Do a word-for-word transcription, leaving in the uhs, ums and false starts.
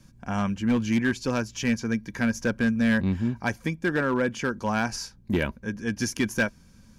Um, Jamil Jeter still has a chance, I think, to kind of step in there. Mm-hmm. I think they're going to redshirt Glass. Yeah. It, it just gets that